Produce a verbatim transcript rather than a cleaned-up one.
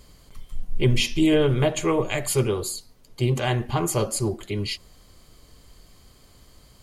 Im Spiel Metro Exodus dient ein Panzerzug dem